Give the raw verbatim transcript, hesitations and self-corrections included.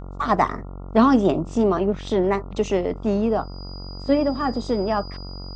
大胆，然后演技嘛又是那就是第一的，所以的话就是你要